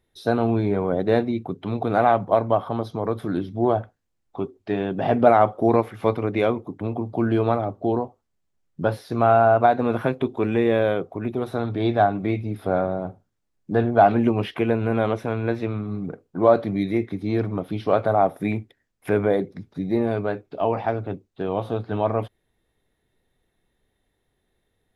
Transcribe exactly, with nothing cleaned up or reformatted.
ثانوي واعدادي كنت ممكن العب اربع خمس مرات في الاسبوع. كنت بحب العب كوره في الفتره دي قوي، كنت ممكن كل يوم العب كوره. بس ما بعد ما دخلت الكليه، كليتي مثلا بعيده عن بيتي، ف ده بيبقى عامل لي مشكله ان انا مثلا لازم الوقت بيضيع كتير، مفيش وقت العب فيه. فبقت الدنيا بقت اول حاجه كانت وصلت لمره